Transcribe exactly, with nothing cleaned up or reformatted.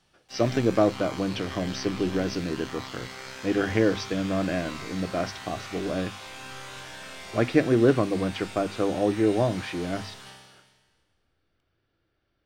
Something about that winter home simply resonated with her, made her hair stand on end in the best possible way. "Why can't we live on the Winter Plateau all year long?" she asked.